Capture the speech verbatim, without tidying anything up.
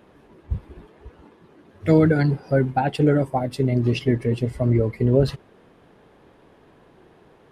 Todd earned her Bachelor of Arts in English Literature from York University.